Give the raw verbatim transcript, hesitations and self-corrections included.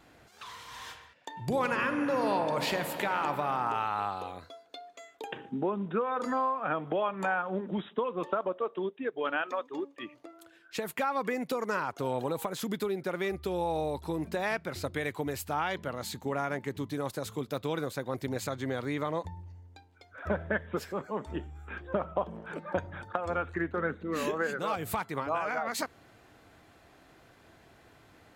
Buon anno, Chef Cava! Buongiorno, un buon, un gustoso sabato a tutti e buon anno a tutti. Chef Cava, bentornato. Volevo fare subito un intervento con te per sapere come stai, per rassicurare anche tutti i nostri ascoltatori. Non sai quanti messaggi mi arrivano. No, avrà scritto nessuno, vero? No, infatti, ma... No,